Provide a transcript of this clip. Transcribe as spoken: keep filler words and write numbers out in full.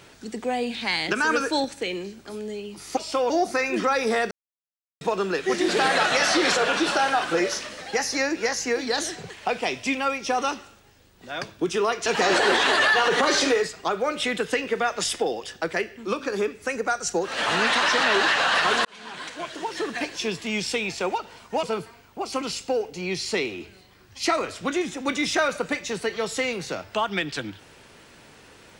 With the grey hair, the man with the fourth in on the... So, fourth in, grey hair, bottom lip. Would you stand up? Yes, you, sir. Would you stand up, please? Yes, you. Yes, you. Yes. OK, do you know each other? No. Would you like to? OK. Now, the question is, I want you to think about the sport, OK? Look at him, think about the sport. I'm going to touch your nose. What, what sort of pictures do you see, sir? What, what, sort of, what sort of sport do you see? Show us. Would you, would you show us the pictures that you're seeing, sir? Badminton.